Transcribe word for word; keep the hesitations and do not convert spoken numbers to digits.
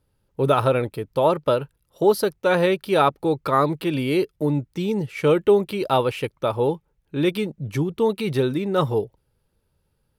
उदाहरण के तौर पर, हो सकता है कि आपको काम के लिए उन तीन शर्टों की आवश्यकता हो, लेकिन जूतों की जल्दी न हो।